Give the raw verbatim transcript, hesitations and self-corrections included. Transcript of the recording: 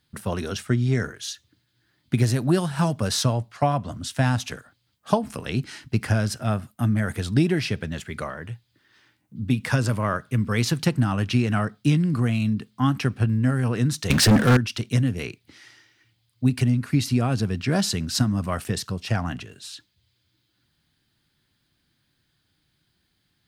portfolios for years, because it will help us solve problems faster. Hopefully, because of America's leadership in this regard, because of our embrace of technology and our ingrained entrepreneurial instincts and urge to innovate, we can increase the odds of addressing some of our fiscal challenges.